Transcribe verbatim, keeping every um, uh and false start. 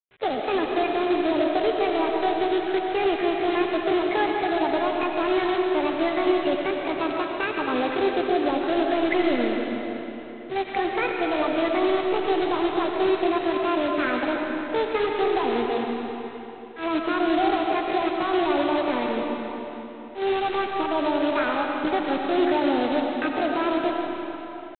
Senza nostre donne riferite alle attese discussioni continuate su nel corso della diretta che hanno visto la giovane piuttosto tartassata dalle critiche di alcuni coinquilini. Lo sconforto della giovanetta che evidente al punto da portare il padre, e sono tendenti a lanciare un vero e proprio appello ai lettori. Una ragazza deve arrivare, dopo cinque mesi, a pregare di